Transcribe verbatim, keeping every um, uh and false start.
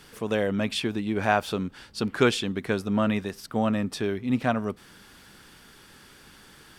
for there and make sure that you have some some cushion, because the money that's going into any kind of re-